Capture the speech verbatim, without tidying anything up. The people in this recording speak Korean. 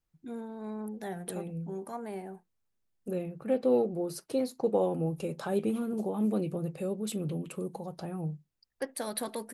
음, 네, 저도 네. 공감해요. 네. 그래도 뭐 스킨스쿠버 뭐 이렇게 다이빙 하는 거 한번 이번에 배워보시면 너무 좋을 것 같아요. 그쵸. 저도